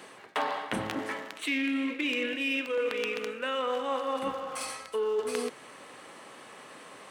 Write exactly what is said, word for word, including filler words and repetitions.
To believe in love. Oh.